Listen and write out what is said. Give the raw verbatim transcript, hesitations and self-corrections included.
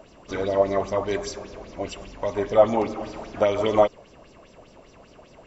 erau analfabeți, poate prea mult, dar zona